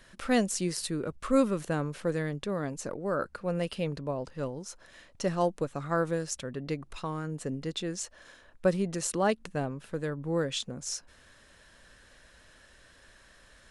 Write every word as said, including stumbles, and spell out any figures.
Prince used to approve of them for their endurance at work when they came to Bald Hills to help with the harvest or to dig ponds and ditches, but he disliked them for their boorishness.